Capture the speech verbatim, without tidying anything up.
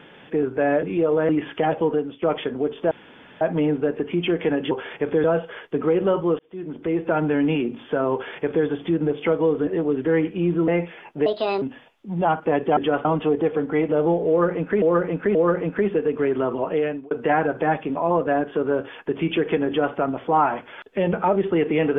is that E L A scaffolded instruction, which that, that means that the teacher can adjust if there's the grade level of students based on their needs. So if there's a student that struggles, it was very easily they, they can knock that down, adjust down to a different grade level, or increase or increase or increase at the grade level, and with data backing all of that, so the the teacher can adjust on the fly. And obviously, at the end of the